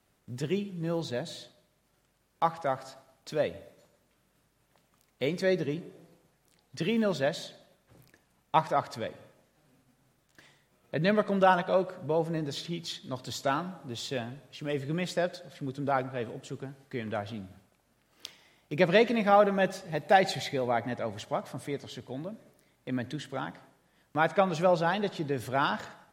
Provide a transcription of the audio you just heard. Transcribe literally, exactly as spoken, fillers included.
drie nul zes acht acht twee. een twee drie drie nul zes acht acht twee. Het nummer komt dadelijk ook bovenin de sheets nog te staan. Dus uh, als je hem even gemist hebt, of je moet hem daar nog even opzoeken, kun je hem daar zien. Ik heb rekening gehouden met het tijdsverschil waar ik net over sprak, van veertig seconden in mijn toespraak. Maar het kan dus wel zijn dat je de vraag